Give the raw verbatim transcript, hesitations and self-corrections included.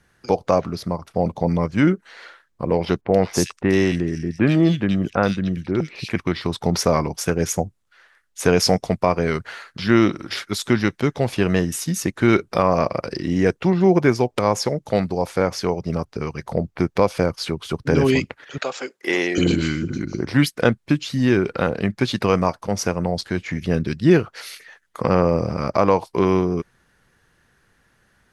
portables, smartphones qu'on a vus. Alors, je pense que c'était les, les deux mille, deux mille un, deux mille deux, c'est quelque chose comme ça. Alors, c'est récent. C'est récent comparé à eux. Je, je- ce que je peux confirmer ici, c'est que, euh, il y a toujours des opérations qu'on doit faire sur ordinateur et qu'on ne peut pas faire sur, sur téléphone. Oui, tout à fait. Et euh, juste un petit, euh, un- une petite remarque concernant ce que tu viens de dire. Euh, alors, euh,